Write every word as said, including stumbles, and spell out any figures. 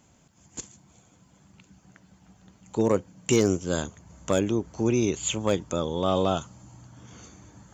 город пенза палю кури свадьба ла ла